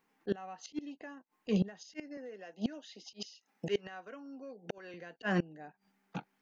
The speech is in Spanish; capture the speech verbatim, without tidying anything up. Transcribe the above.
La basílica es la sede de la Diócesis de Navrongo-Bolgatanga.